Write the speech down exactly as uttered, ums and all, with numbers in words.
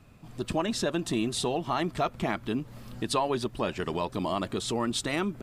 the twenty seventeen Solheim Cup captain. It's always a pleasure to welcome Annika Sorenstam